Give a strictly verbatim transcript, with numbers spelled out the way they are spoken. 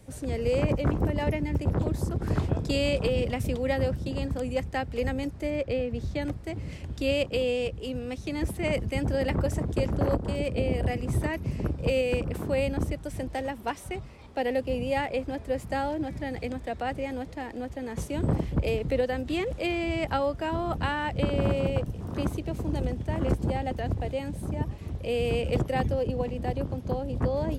Señalé en mis palabras en el discurso que eh, la figura de O'Higgins hoy día está plenamente eh, vigente, que eh, imagínense, dentro de las cosas que él tuvo que eh, realizar eh, fue, ¿no es cierto?, sentar las bases para lo que hoy día es nuestro Estado, nuestra, es nuestra patria, nuestra, nuestra nación, eh, pero también eh, abocado a eh, principios fundamentales, ya la transparencia, eh, el trato igualitario con todos y todas.